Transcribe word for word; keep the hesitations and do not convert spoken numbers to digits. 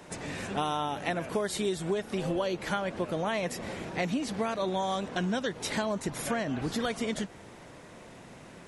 Uh, and, of course, he is with the Hawaii Comic Book Alliance, and he's brought along another talented friend. Would you like to introduce...